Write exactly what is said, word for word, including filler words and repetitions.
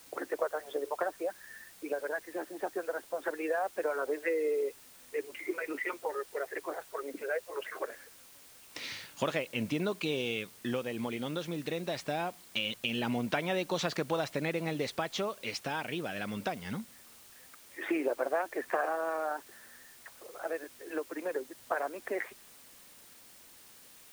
cuarenta y cuatro años de democracia, y la verdad es que esa sensación de responsabilidad, pero a la vez de, de muchísima ilusión por, por hacer cosas por mi ciudad y por los mejores. Jorge, entiendo que lo del Molinón dos mil treinta está en, en la montaña de cosas que puedas tener en el despacho, está arriba de la montaña, ¿no? Sí, la verdad que está... A ver, lo primero, para mí que